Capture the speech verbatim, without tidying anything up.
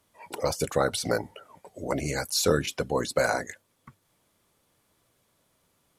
asked the tribesman, when he had searched the boy's bag.